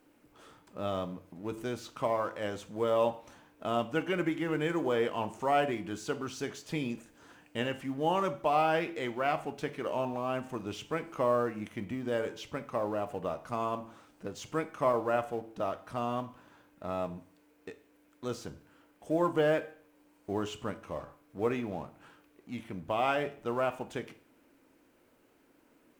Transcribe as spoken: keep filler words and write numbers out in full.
um, with this car as well. Uh, they're going to be giving it away on Friday, December sixteenth. And if you want to buy a raffle ticket online for the Sprint car, you can do that at sprint car raffle dot com. That's sprint car raffle dot com. Um, it, listen, Corvette or a Sprint car, what do you want? You can buy the raffle ticket.